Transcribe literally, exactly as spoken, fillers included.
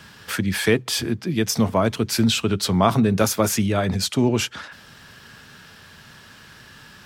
für die Fed jetzt noch weitere Zinsschritte zu machen. Denn das, was sie ja in historisch